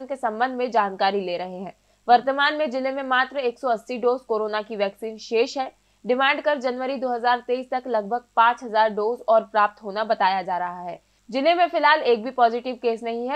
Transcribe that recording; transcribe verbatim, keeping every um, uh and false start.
के संबंध में जानकारी ले रहे हैं। वर्तमान में जिले में मात्र एक सौ अस्सी डोज कोरोना की वैक्सीन शेष है। डिमांड कर जनवरी दो हज़ार तेईस तक लगभग पाँच हज़ार डोज और प्राप्त होना बताया जा रहा है। जिले में फिलहाल एक भी पॉजिटिव केस नहीं है।